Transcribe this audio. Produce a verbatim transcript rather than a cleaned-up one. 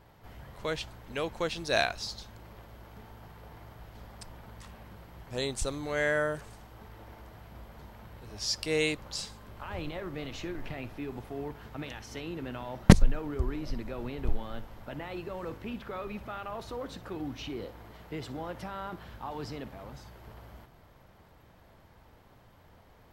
Question, no questions asked. Heading somewhere. Has escaped. I ain't never been in a sugarcane field before. I mean, I seen them and all, but no real reason to go into one. But now you go into a peach grove, you find all sorts of cool shit. This one time, I was in a palace.